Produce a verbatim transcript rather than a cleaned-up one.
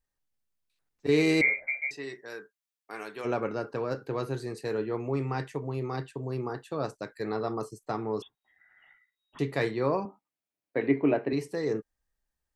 Sí, sí, eh, bueno, yo la verdad te voy a te voy a ser sincero, yo muy macho, muy macho, muy macho, hasta que nada más estamos chica y yo, película triste y en